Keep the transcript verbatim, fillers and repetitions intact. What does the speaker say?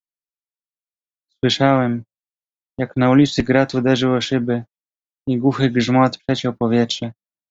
"Słyszałem, jak na ulicy grat uderzył o szyby i głuchy grzmot przeciął powietrze."